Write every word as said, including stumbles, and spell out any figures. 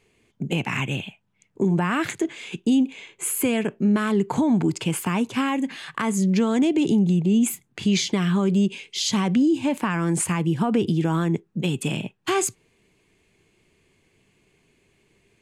ببره. اون وقت این سر مالکوم بود که سعی کرد از جانب انگلیس پیشنهادی شبیه فرانسوی ها به ایران بده. پس